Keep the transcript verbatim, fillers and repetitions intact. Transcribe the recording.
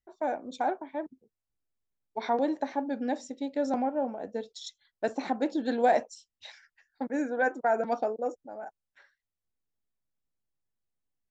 عارفة مش عارفة أحب. وحاولت أحبب نفسي فيه كذا مرة وما قدرتش، بس حبيته دلوقتي. حبيته دلوقتي بعد ما خلصنا بقى.